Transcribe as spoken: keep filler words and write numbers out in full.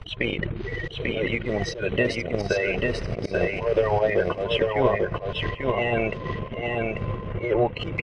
Speed. Speed. You can set a distance. You can say distance. Say further away or closer to you, or closer to you, and and it will keep